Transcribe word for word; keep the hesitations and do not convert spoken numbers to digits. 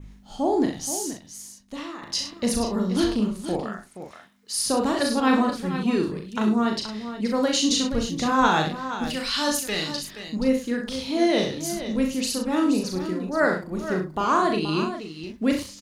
wholeness. Wholeness. That, that is what we're, looking, what we're for. looking for. So that is what I want for you. I want your relationship with God, with your husband, with your kids, with your surroundings, with your work, with your body, with